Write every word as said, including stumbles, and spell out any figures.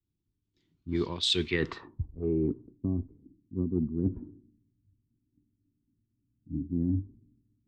You also get a soft rubber grip right here.